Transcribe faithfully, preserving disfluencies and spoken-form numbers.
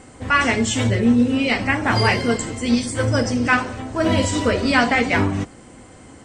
巴南区人民医院肝胆外科主治医师贺金刚，婚内出轨医药代表。